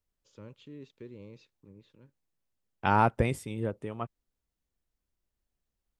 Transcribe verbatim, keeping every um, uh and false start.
Bastante experiência com isso, né? Ah, tem sim, já tem uma.